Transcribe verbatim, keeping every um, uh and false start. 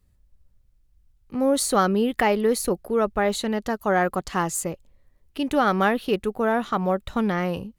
মোৰ স্বামীৰ কাইলৈ চকুৰ অপাৰেশ্যন এটা কৰাৰ কথা আছে কিন্তু আমাৰ সেইটো কৰাৰ সামৰ্থ্য নাই।